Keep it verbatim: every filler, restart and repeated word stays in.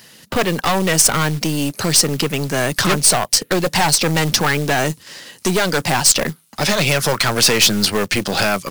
put an onus on the person giving the consult yep. or the pastor mentoring the the younger pastor. I've had a handful of conversations where people have